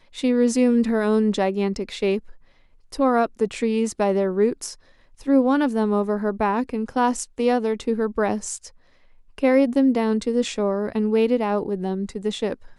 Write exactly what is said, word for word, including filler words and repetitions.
She resumed her own gigantic shape, tore up the trees by their roots, threw one of them over her back and clasped the other to her breast, carried them down to the shore and waded out with them to the ship.